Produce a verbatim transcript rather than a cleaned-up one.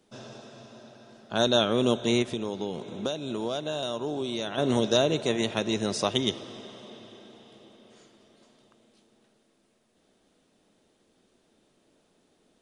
على عنقه في الوضوء، بل ولا روي عنه ذلك في حديث صحيح.